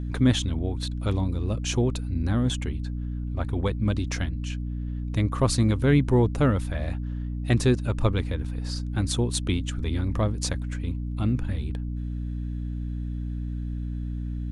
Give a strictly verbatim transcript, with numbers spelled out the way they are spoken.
The Commissioner walked along a short and narrow street, like a wet muddy trench, then crossing a very broad thoroughfare, entered a public edifice and sought speech with a young private secretary, unpaid.